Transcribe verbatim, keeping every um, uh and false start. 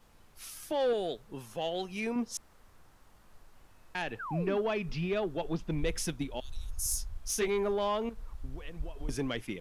full volume. I had no idea what was the mix of the audience singing along and what was in my theater.